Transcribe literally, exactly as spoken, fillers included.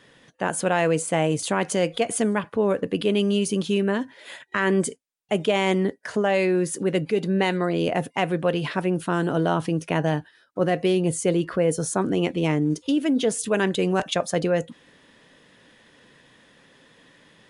That's what I always say, is try to get some rapport at the beginning using humour, and again, close with a good memory of everybody having fun or laughing together, or there being a silly quiz or something at the end. Even just when I'm doing workshops, I do a